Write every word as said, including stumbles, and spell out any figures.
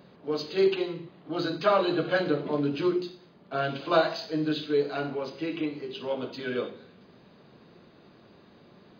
was taking, was entirely dependent on the jute and flax industry and was taking its raw material.